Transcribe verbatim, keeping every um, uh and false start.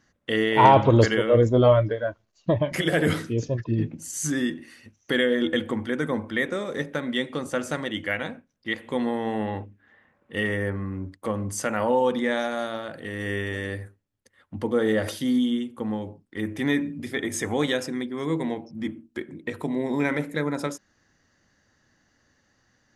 Eh, Ah, por los pero, colores de la bandera. claro, Tiene sentido. sí, pero el, el completo completo es también con salsa americana, que es como em, con zanahoria, eh, un poco de ají, como eh, tiene dife- eh, cebolla, si no me equivoco, como di- pe- es como una mezcla de una salsa.